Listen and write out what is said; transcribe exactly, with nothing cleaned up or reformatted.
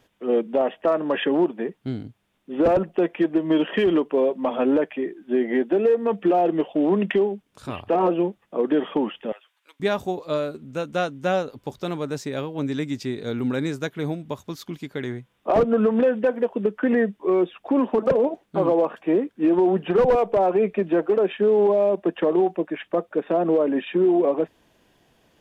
داستان مشهور دی. زالته کې د مرخیلو په محله کې زیږیدل م پلار می خون کې استاد او ډیر خو استاد. بیا خو د د د پښتنو به داسې هغه غوندې لګي چې لومړنۍ زده کړې هم په خپل سکول کې کړې وي. او نو لومړنۍ زده کړې خو د کلي سکول خو نه و. هغه وخت کې یو وجره وه په هغې کې جګړه شوې وه په چړو پکې شپږ کسان والي شوي وو. هغه